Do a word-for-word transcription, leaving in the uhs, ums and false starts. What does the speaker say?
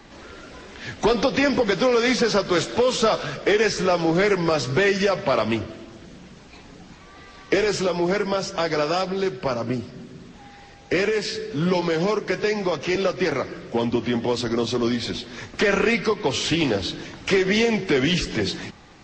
¿Cuánto tiempo que tú no le dices a tu esposa, eres la mujer más bella para mí? Eres la mujer más agradable para mí. Eres lo mejor que tengo aquí en la tierra. ¿Cuánto tiempo hace que no se lo dices? Qué rico cocinas, qué bien te vistes.